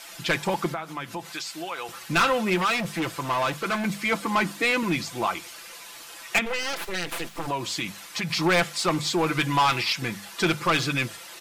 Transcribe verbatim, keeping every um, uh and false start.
which I talk about in my book, Disloyal, not only am I in fear for my life, but I'm in fear for my family's life. And we asked Nancy Pelosi to draft some sort of admonishment to the president